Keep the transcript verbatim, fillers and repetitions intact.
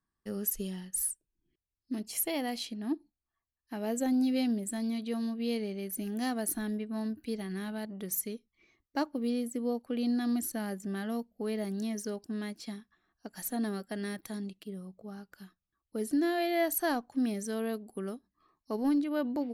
Lucius. Mu kiseera kino abazannyi b'emizannyo gy'omubyereerezi ng'abasambi b'omupiira n'abaddusi bakubirizibwa okulinnamu essaawa zimala okuwera nnyo ez'okumakya akasana we kanaatandikira okwaka. Bwe zinaawerera ssaawa kkumi ez'olweggulo, obungi bw'ebbugu